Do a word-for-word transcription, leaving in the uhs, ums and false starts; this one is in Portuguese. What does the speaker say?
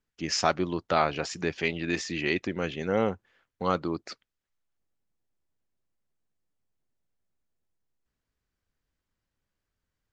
que sabe lutar já se defende desse jeito, imagina um adulto.